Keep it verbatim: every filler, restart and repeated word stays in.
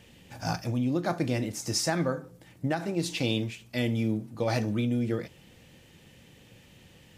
Uh, and when you look up again, it's December, nothing has changed, and you go ahead and renew your